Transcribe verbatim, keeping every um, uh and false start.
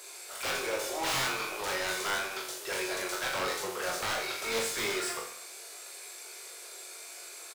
kan gabungan layanan jaringan internet oleh beberapa I T V